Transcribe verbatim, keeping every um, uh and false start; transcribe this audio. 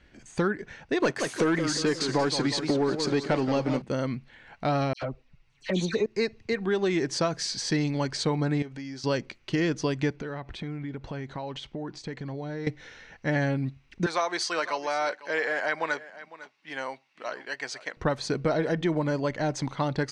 thirty. They have like, like thirty-six varsity sports, so they cut eleven of them. Uh, and it, it it really it sucks seeing like so many of these like kids like get their opportunity to play college sports taken away, and there's obviously like a lot. I, I want to, I want to, you know, I, I guess I can't preface it, but I, I do want to like add some context.